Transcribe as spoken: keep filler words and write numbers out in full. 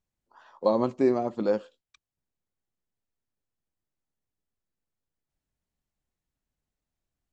وعملت ايه معاه في الاخر؟